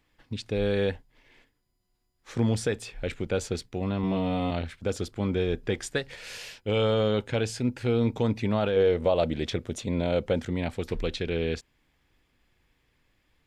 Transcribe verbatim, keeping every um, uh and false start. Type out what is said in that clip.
niște frumuseți, aș putea să spunem, aș putea să spun de texte, care sunt în continuare valabile, cel puțin pentru mine a fost o plăcere.